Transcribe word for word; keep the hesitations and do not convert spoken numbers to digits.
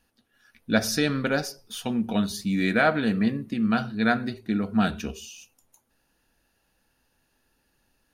Las hembras son considerablemente más grandes que los machos.